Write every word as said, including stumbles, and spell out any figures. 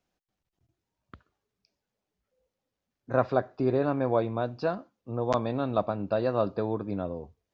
Reflectiré la meua imatge novament en la pantalla del teu ordinador.